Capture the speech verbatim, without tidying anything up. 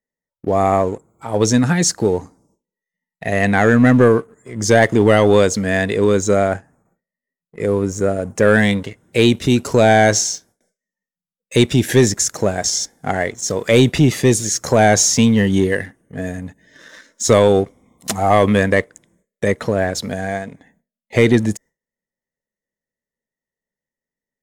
while I was in high school. And I remember exactly where I was, man. It was uh it was uh during A P class, A P physics class. All right, so A P physics class senior year, man. So, oh man, that that class, man. Hated the